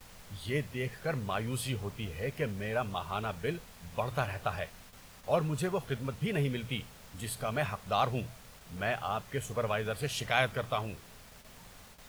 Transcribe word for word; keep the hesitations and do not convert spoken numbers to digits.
ये देखकर मायूसी होती है कि मेरा माहाना बिल बढ़ता रहता है और मुझे वो खिदमत भी नहीं मिलती जिसका मैं हकदार हूँ। मैं आपके सुपरवाइजर से शिकायत करता हूँ।